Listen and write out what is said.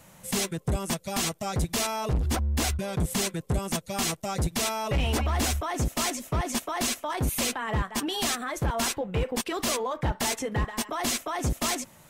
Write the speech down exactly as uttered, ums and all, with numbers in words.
Fome, transa, cama, tá de galo. Bebe, fome, transa, cama, tá de galo. Vem, pode, pode, pode, pode, pode, pode sem parar. Me arrasta lá pro beco que eu tô louca pra te dar. Pode, pode, pode.